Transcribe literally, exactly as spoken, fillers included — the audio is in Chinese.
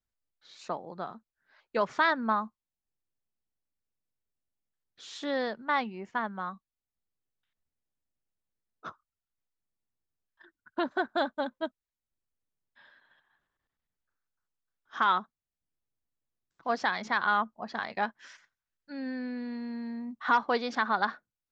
熟的。有饭吗？是鳗鱼饭吗？好，我想一下啊，我想一个。嗯，好，我已经想好了。